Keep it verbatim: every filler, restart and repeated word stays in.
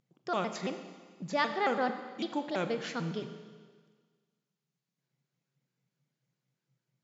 তো আছেন জাগরণ ইকো ক্লাবের সঙ্গে।